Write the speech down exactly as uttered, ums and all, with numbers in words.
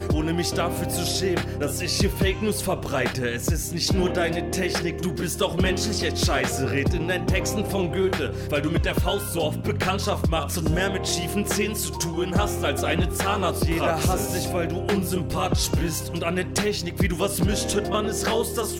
ohne mich dafür zu schämen, dass ich hier Fake News verbreite. Es ist nicht nur deine Technik, du bist auch menschlich echt scheiße. Red in deinen Texten von Goethe, weil du mit der Faust so oft Bekanntschaft machst und mehr mit schiefen Zähnen zu tun hast als eine Zahnarztpraxis. Jeder hasst dich, weil du unsympathisch bist und an der Technik, wie du was mischt, hört man es raus, dass du